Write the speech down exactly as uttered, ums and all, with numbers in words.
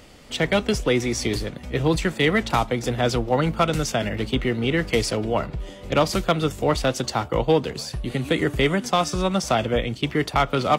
Check out this Lazy Susan. It holds your favorite toppings and has a warming pot in the center to keep your meat or queso warm. It also comes with four sets of taco holders. You can fit your favorite sauces on the side of it and keep your tacos up